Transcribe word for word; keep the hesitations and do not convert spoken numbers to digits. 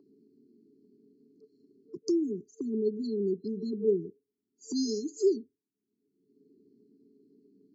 Кто самый главный пиздобол? Сиси?